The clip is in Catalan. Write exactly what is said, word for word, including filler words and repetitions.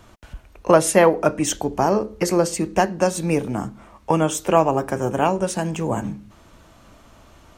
La seu episcopal és la ciutat d'Esmirna, on es troba la catedral de Sant Joan.